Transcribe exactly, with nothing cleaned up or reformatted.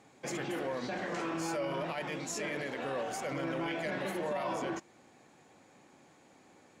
district for them, so I didn't see any of the girls. And then the weekend before I was at